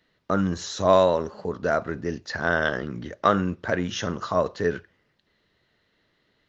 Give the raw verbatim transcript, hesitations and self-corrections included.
آن سال خورده ابر دلتنگ، آن پریشان خاطر